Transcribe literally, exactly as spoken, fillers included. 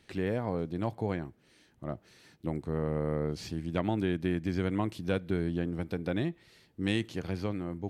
nucléaire euh, des Nord-Coréens. Voilà. Donc euh, c'est évidemment des, des, des événements qui datent d'il y a une vingtaine d'années, mais qui résonnent beaucoup